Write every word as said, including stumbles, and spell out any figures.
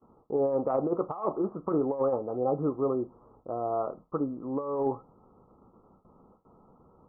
and I make a power. This is pretty low end. I mean, I do really uh, pretty low